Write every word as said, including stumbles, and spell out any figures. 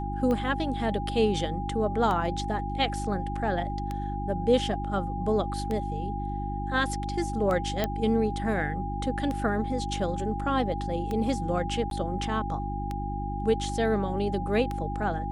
who, having had occasion to oblige that excellent prelate, the Bishop of Bullocksmithy, asked his lordship in return to confirm his children privately in his lordship's own chapel, which ceremony the grateful prelate